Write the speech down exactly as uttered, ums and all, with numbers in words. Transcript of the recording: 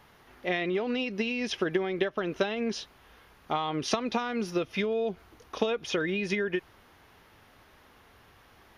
and you'll need these for doing different things. Um, sometimes the fuel clips are easier to